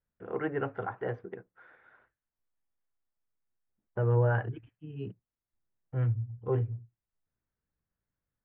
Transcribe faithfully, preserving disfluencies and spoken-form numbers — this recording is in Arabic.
اوريدي ربط الاحداث وكده. طب هو ليك في. مم. قولي.